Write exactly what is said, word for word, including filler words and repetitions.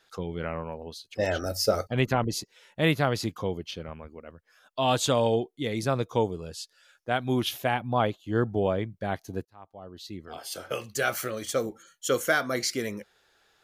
COVID. I don't know the whole situation. Damn, that sucks. Anytime I see, anytime I see COVID shit, I'm like, whatever. Uh, so yeah, he's on the COVID list. That moves Fat Mike, your boy, back to the top wide receiver. Oh, so he'll definitely. So so Fat Mike's getting